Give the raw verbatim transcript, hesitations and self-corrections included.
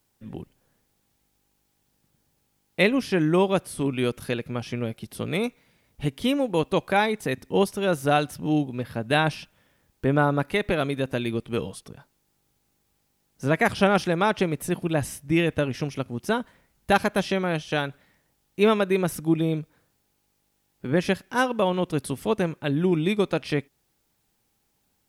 בול. אלו שלא רצו להיות חלק מהשינוי הקיצוני, הקימו באותו קיץ את אוסטריה זלצבורג מחדש במעמקי פירמידת הליגות באוסטריה. זה לקח שנה שלמה עד שהם הצליחו להסדיר את הרישום של הקבוצה תחת השם הישן, עם המדים הסגולים, ובמשך ארבע עונות רצופות הם עלו ליגות עד ש...